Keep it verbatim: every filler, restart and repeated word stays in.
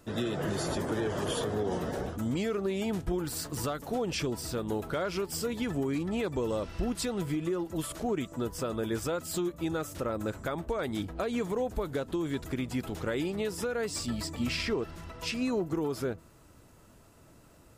деятельности прежде всего. Мирный импульс закончился, но, кажется, его и не было. Путин велел ускорить национализацию иностранных компаний, а Европа готовит кредит Украине за российский счет. Чьи угрозы?